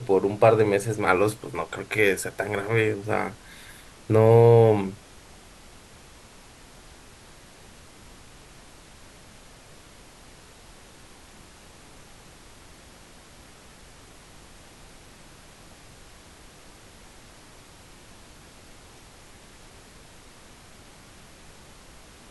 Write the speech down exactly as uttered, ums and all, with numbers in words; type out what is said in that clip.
por un par de meses malos, pues no creo que sea tan grave, o sea, no.